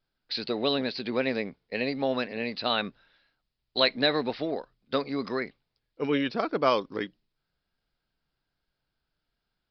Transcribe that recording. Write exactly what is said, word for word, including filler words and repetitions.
because their willingness to do anything at any moment, at any time, like never before. Don't you agree? And when you talk about, like,